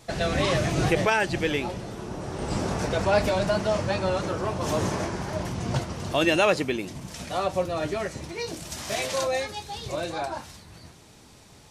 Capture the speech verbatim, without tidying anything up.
¿Qué pasa, Chipelín? Lo que pasa es que ahorita vengo de otro rumbo, ¿no? ¿A dónde andaba, Chipelín? Estaba por Nueva York. Vengo, ven. Oiga,